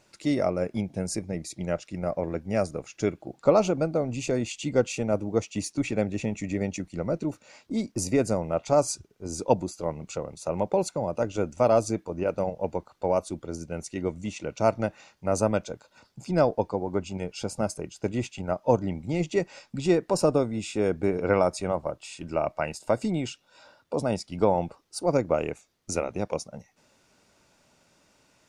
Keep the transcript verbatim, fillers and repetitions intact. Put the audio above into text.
krótkiej, ale intensywnej wspinaczki na Orle Gniazdo w Szczyrku. Kolarze będą dzisiaj ścigać się na długości stu siedemdziesięciu dziewięciu kilometrów i zwiedzą na czas z obu stron Przełęcz Salmopolską, a także dwa razy podjadą obok Pałacu Prezydenckiego w Wiśle Czarne na zameczek. Finał około godziny szesnastej czterdzieści na Orlim Gnieździe, gdzie posadowi się, by relacjonować dla Państwa finisz, poznański gołąb Sławek Bajew z Radia Poznań.